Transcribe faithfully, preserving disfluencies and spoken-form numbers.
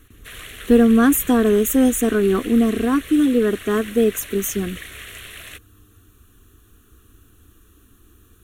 Pero más tarde se desarrolló una rápida libertad de expresión.